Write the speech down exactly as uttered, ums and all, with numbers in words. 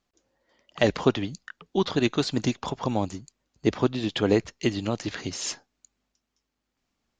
Elle produit, outre des cosmétiques proprement dits, des produits de toilette et du dentifrice.